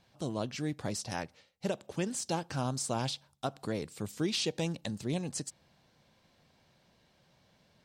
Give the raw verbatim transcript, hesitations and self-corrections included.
the luxury price tag. Hit up quince.com slash upgrade for free shipping and three sixty.